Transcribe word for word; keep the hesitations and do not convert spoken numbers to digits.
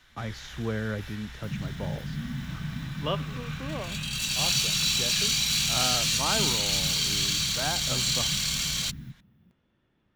I swear I didn't touch my balls. Lovely. Oh, cool. Awesome. Jesse? Uh, my roll is that of the